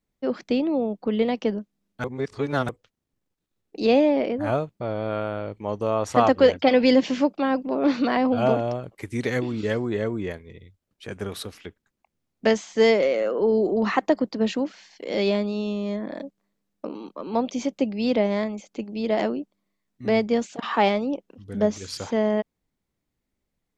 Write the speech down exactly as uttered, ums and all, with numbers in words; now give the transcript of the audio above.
اختين وكلنا كده. هم بيدخلين على. ياه، ايه ده؟ اه فالموضوع فانت صعب كو- يعني. كانوا بيلففوك معاك بر- معاهم برضه؟ اه كتير قوي قوي قوي يعني، مش قادر اوصف لك. بس و- وحتى كنت بشوف يعني مامتي ست كبيرة، يعني ست كبيرة قوي، ربنا مم. يديها الصحة يعني. ربنا يديها بس الصح.